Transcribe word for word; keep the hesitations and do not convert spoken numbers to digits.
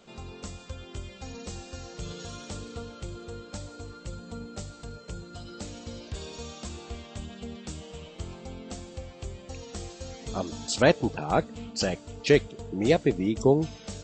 Am zweiten Tag zeigt Jack mehr Bewegung